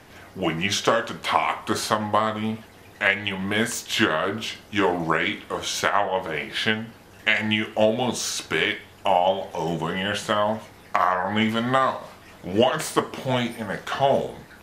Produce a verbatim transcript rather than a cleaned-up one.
When you start to talk to somebody and you misjudge your rate of salivation and you almost spit all over yourself, I don't even know. What's the point in a comb